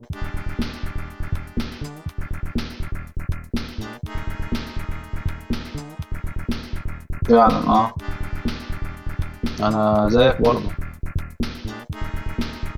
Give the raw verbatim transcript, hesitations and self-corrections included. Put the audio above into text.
فعلا اه. انا زيك برضه.